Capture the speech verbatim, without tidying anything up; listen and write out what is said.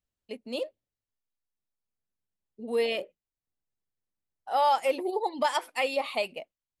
الاتنين. و اه الهوهم بقى في اي حاجة.